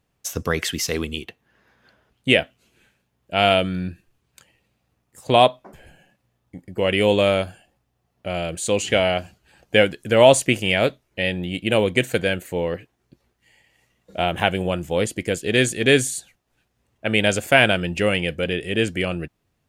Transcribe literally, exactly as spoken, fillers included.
the breaks we say we need. Yeah. Um, Klopp, Guardiola, um, Solskjaer, they're they're all speaking out, and you, you know what, good for them for um, having one voice, because it is it is. I mean, as a fan, I'm enjoying it, but it, it is beyond